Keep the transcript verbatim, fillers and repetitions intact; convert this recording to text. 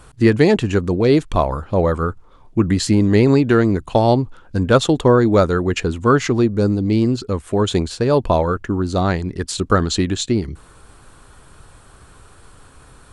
The advantage of the wave power, however, would be seen mainly during the calm and desultory weather which has virtually been the means of forcing sail power to resign its supremacy to steam.